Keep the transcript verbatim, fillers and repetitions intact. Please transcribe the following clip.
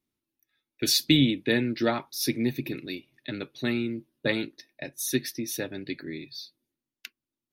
The speed then dropped significantly and the plane banked at sixty-seven degrees.